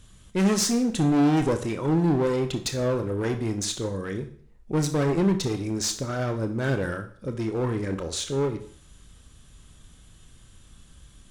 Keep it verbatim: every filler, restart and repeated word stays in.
It has seemed to me that the only way to tell an Arabian story was by imitating the style and manner of the Oriental story.